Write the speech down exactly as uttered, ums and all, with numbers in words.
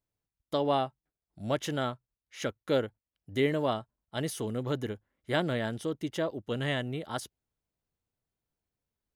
तवा, मचना, शक्कर, देणवा आनी सोनभद्र ह्या न्हंयांचो तिच्या उपन्हंयांनी आस